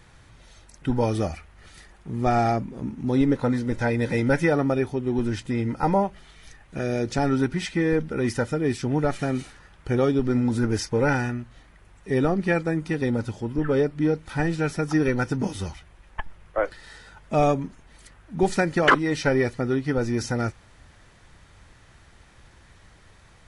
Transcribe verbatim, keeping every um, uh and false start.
تو بازار و ما یه مکانیزم تعیین قیمتی الان برای خود رو گذاشتیم. اما چند روز پیش که رئیس دفتر رئیس جمهور رفتن پراید رو به موزه بسپارن، اعلام کردن که قیمت خودرو باید بیاد پنج درصد زیر قیمت بازار. گفتن که آقای شریعت مداری که وزیر صنعت